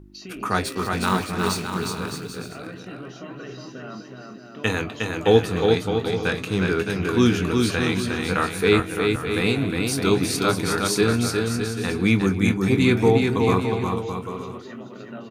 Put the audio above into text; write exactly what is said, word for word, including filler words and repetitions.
Christ was not and and ultimately, ultimately that came to the conclusion of saying that our faith, faith, vain, may still be stuck in our sins, and we would be pitiable above.